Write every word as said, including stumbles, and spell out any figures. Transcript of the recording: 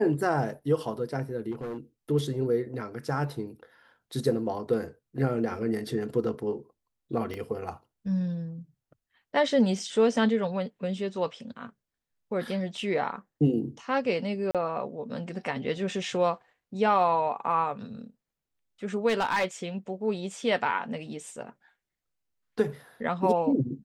现在有好多家庭的离婚都是因为两个家庭之间的矛盾，让两个年轻人不得不闹离婚了。嗯，但是你说像这种文文学作品啊，或者电视剧啊，嗯，他给那个我们给的感觉就是说要啊、嗯，就是为了爱情不顾一切吧，那个意思。对，然后